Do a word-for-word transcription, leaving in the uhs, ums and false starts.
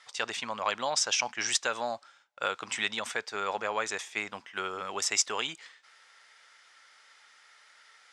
sortir des films en noir et blanc, sachant que juste avant, euh, comme tu l'as dit, en fait, Robert Wise a fait donc le West Side Story.